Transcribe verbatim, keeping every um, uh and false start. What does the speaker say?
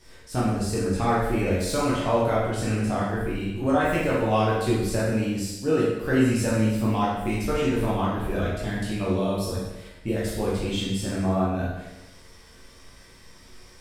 some of the cinematography, like so much helicopter cinematography. What I think of a lot of too seventies, really crazy seventies filmography, especially the filmography that like Tarantino loves, like the exploitation cinema and the